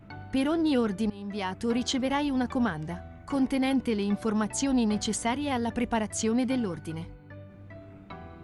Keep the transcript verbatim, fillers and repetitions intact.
Per ogni ordine inviato riceverai una comanda, contenente le informazioni necessarie alla preparazione dell'ordine.